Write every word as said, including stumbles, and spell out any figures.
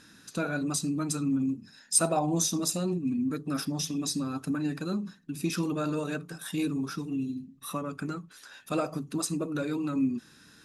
اشتغل مثلا، بنزل من سبعة ونص مثلا من بيتنا عشان اوصل مثلا على تمانية كده. في شغل بقى اللي هو غياب تأخير وشغل خرا كده. فلا كنت مثلا ببدأ يومنا